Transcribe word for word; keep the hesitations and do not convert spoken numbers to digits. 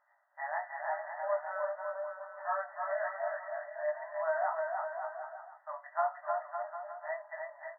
So because